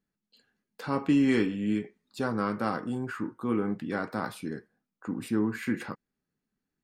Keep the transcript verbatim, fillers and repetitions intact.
他毕业于加拿大英属哥伦比亚大学，主修市场。